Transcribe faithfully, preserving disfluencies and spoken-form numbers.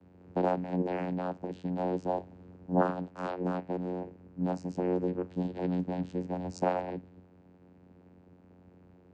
Remembering that she knows that one, I'm not going to necessarily repeat anything she's going to say.